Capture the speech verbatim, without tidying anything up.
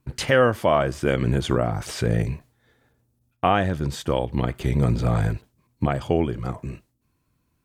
terrifies them in his wrath, saying, I have installed my king on Zion, my holy mountain.